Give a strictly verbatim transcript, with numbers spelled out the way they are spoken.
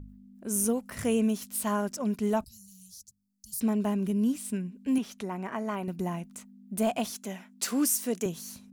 So cremig, zart und lockerleicht, dass man beim Genießen nicht lange alleine bleibt. Der echte Tu's für dich.